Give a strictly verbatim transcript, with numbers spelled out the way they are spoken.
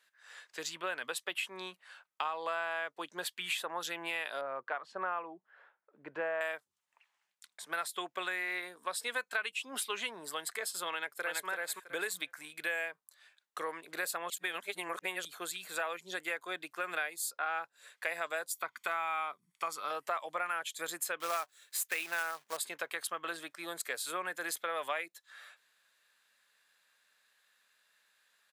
kteří byli nebezpeční, ale pojďme spíš samozřejmě k Arsenálu, kde jsme nastoupili vlastně ve tradičním složení z loňské sezóny, na které, na které jsme byli zvyklí, kde Krom, kde samozřejmě v výchozích v záložní řadě, jako je Declan Rice a Kai Havertz, tak ta, ta, ta obraná čtveřice byla stejná vlastně tak, jak jsme byli zvyklí loňské sezóny, tedy zprava White,